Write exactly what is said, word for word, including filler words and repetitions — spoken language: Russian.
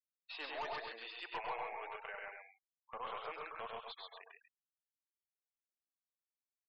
семь-восемь из десяти, по-моему, это прям хорошая оценка, хорошего посмотрения.